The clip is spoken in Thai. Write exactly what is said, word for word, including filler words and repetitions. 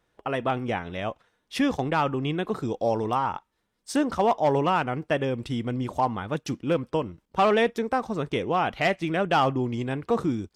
อะไรบางอย่างแล้วชื่อของดาวดวงนี้นั่นก็คือออโรราซึ่งคำว่าออโรรานั้นแต่เดิมทีมันมีความหมายว่าจุดเริ่มต้นพาโรเลสจึงตั้งข้อสังเกตว่าแท้จริงแล้วดาวดวงนี้นั้นก็คือ